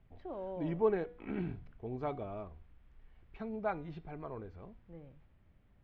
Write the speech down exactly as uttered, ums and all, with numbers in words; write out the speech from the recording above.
그렇죠. 이번에 공사가 평당 이십팔만 원에서 네.